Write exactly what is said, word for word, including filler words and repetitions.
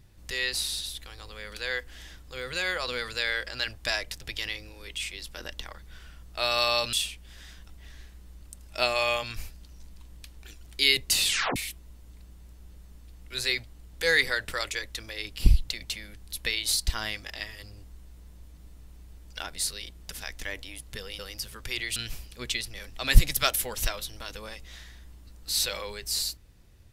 this, going all the way over there, all the way over there, all the way over there, and then back to the beginning, which is by that tower. Um, um, it was a very hard project to make due to space, time, and obviously the fact that I'd used billions of repeaters, which is known. Um, I think it's about four thousand, by the way, so it's